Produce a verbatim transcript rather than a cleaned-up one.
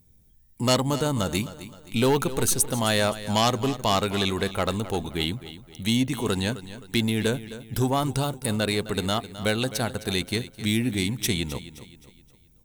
നർമ്മദ നദി ലോകപ്രശസ്തമായ മാർബിൾ പാറകളിലൂടെ കടന്നു പോകുകയും വീതി കുറഞ്ഞ് പിന്നീട് ധുവാന്ധാർ എന്നറിയപ്പെടുന്ന വെള്ളച്ചാട്ടത്തിലേക്ക് വീഴുകയും ചെയ്യുന്നു.